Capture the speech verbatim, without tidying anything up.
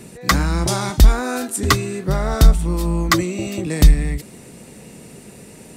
Nabaphansi bavumile.